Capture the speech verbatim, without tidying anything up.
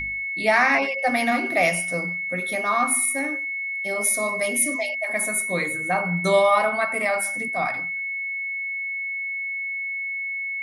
E ai, também não empresto, porque nossa, eu sou bem ciumenta com essas coisas. Adoro material de escritório.